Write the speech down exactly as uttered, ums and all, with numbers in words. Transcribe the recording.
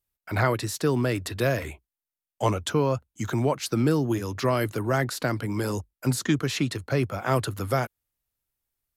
and how it is still made today. On a tour, you can watch the mill wheel drive the rag stamping mill and scoop a sheet of paper out of the vat.